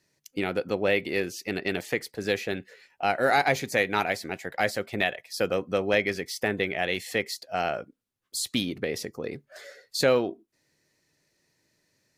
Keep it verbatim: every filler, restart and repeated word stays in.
you know, the, the leg is in a, in a fixed position, uh, or I, I should say not isometric, isokinetic. So the, the leg is extending at a fixed uh, speed, basically. So